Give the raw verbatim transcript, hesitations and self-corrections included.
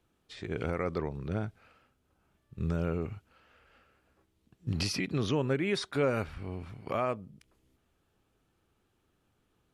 аэродром, да. Действительно, зона риска, а